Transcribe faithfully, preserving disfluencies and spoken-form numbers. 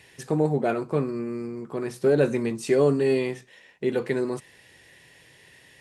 es como jugaron con, con esto de las dimensiones y lo que nos